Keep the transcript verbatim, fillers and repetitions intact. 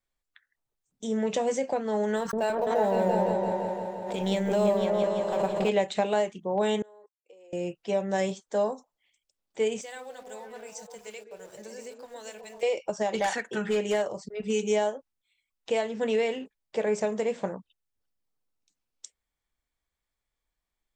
Y muchas veces cuando uno está como teniendo capaz que la charla de tipo, bueno, eh, ¿qué onda esto? Te dicen, ah, bueno, pero vos me revisaste el teléfono. Entonces es como de repente, o sea, la Exacto. infidelidad o semi-infidelidad queda al mismo nivel que revisar un teléfono.